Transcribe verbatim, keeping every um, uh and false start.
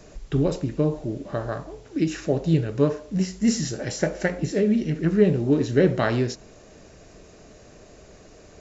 towards people who are age forty and above. This this is a accept fact. It's every everywhere in the world is very biased.